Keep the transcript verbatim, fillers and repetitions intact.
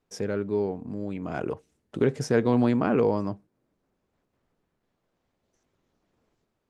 ser algo muy malo. ¿Tú crees que sea algo muy malo o no?